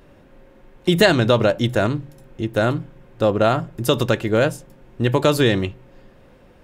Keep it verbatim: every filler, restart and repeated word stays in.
Itemy, dobra, item. Item, dobra. I co to takiego jest? Nie pokazuje mi.